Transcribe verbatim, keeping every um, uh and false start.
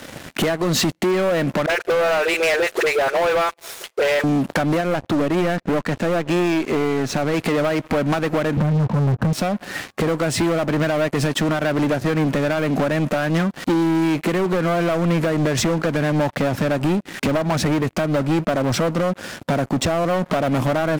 que ha consistido en poner toda la línea eléctrica nueva, en cambiar las tuberías. Los que estáis aquí eh, sabéis que lleváis pues más de cuarenta años con las casas. Creo que ha sido la primera vez que se ha hecho una rehabilitación integral en cuarenta años, y creo que no es la única inversión que tenemos que hacer aquí, que vamos a seguir estando aquí para vosotros, para escucharos, para mejorar